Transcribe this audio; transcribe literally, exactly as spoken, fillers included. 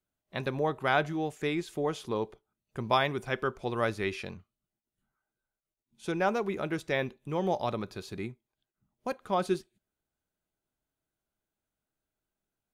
and a more gradual phase four slope combined with hyperpolarization. So now that we understand normal automaticity, what causes